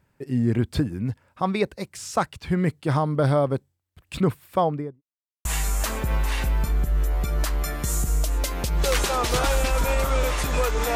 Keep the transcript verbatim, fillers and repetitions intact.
i rutin. Han vet exakt hur mycket han behöver knuffa om det.